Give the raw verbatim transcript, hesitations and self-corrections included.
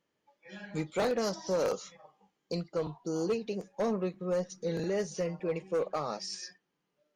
We pride ourselves in completing all requests in less than twenty-four hours.